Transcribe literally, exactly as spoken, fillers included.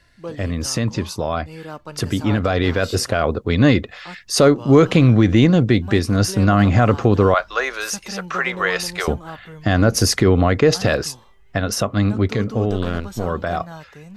and incentives lie to be innovative at the scale that we need. So working within a big business and knowing how to pull the right levers is a pretty rare skill. And that's a skill my guest has. And it's something we can all learn more about.